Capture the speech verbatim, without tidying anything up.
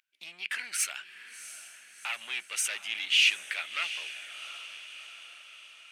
и не крыса. А мы посадили щенка на пол